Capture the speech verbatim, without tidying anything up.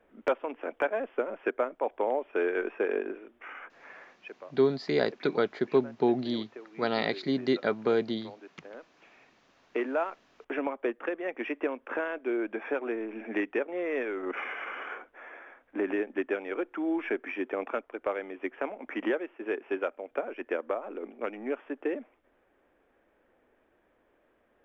Personne ne s'intéresse, hein, c'est pas important, c'est... c'est... Don't say I took a triple bogey when I actually did a birdie. Et là, je me rappelle très bien que j'étais en train de, de faire les, les derniers euh, les, les, les dernières retouches, et puis j'étais en train de préparer mes examens. Puis il y avait ces, ces attentats, j'étais à Bâle, dans l'université.